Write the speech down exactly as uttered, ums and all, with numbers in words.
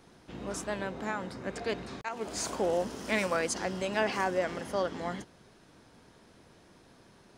less than a pound. That's good. That looks cool. Anyways, I think I have it. I'm gonna fill it more.